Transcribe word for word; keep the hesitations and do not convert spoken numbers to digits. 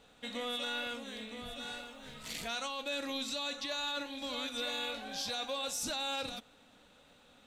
خراب روزا گرم بودن، شبا سرد